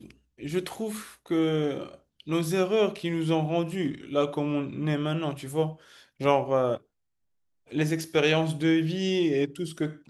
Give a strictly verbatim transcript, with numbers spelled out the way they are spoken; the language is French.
Je trouve que nos erreurs qui nous ont rendus là comme on est maintenant, tu vois, genre euh, les expériences de vie et tout ce que